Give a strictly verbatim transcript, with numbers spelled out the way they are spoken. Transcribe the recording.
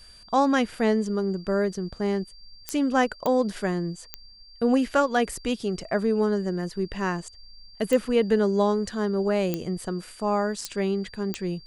All my friends among the birds and plants seemed like old friends, and we felt like speaking to every one of them as we passed, as if we had been a long time away in some far, strange country.